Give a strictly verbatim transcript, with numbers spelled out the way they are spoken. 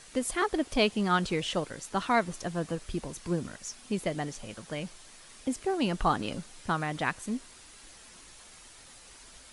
This habit of taking onto your shoulders the harvest of other people's bloomers, he said meditatively, is growing upon you, Comrade Jackson.